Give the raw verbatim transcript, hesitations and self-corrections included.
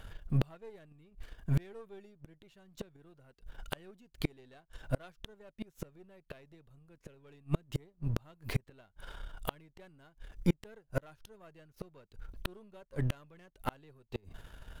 भावे यांनी वेळोवेळी ब्रिटिशांच्या विरोधात आयोजित केलेल्या राष्ट्रव्यापी सविनय कायदेभंग चळवळींमध्ये भाग घेतला आणि त्यांना इतर राष्ट्रवाद्यांसोबत तुरुंगात डांबण्यात आले होते.